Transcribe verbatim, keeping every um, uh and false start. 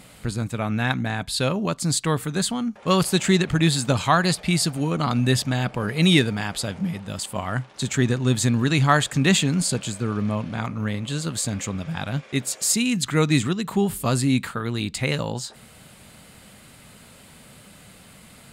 presented on that map. So what's in store for this one? Well, it's the tree that produces the hardest piece of wood on this map or any of the maps I've made thus far. It's a tree that lives in really harsh conditions, such as the remote mountain ranges of central Nevada. Its seeds grow these really cool fuzzy, curly tails.